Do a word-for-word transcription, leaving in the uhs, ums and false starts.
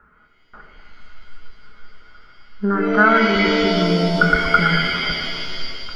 Наталья Черниговская.